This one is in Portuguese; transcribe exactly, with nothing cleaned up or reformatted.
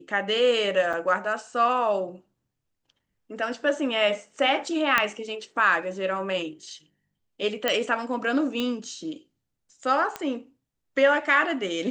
cadeira, guarda-sol. Então, tipo assim, é sete reais que a gente paga, geralmente. Ele tá- Eles estavam comprando vinte. Só assim, pela cara dele.